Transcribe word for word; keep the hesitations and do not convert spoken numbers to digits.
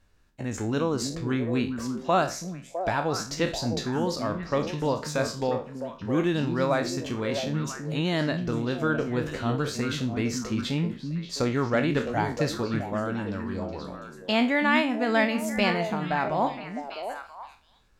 in as little as three weeks. Plus, Babbel's tips and tools are approachable, accessible, rooted in real-life situations, and delivered with conversation-based teaching, so you're ready to practice what you've learned in the real world. Andrew and I have been learning Spanish on Babbel.